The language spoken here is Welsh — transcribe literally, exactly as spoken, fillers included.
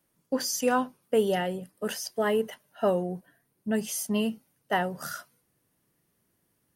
Wsio, beiau, wrthblaid, how, noethni, dewch.